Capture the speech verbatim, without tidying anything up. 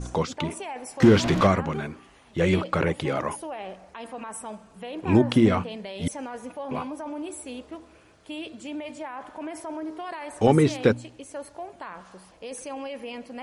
Koski, Kyösti Karvonen ja Ilkka Rekiaro. Lukija omistettu